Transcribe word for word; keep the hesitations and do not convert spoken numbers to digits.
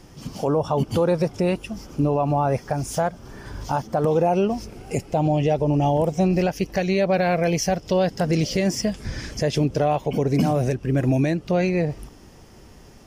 o los autores de este hecho. No vamos a descansar hasta lograrlo. Estamos ya con una orden de la Fiscalía para realizar todas estas diligencias. Se ha hecho un trabajo coordinado desde el primer momento ahí,